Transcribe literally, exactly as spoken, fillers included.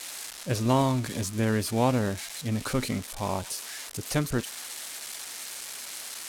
As long as there is water in a cooking pot, the temperature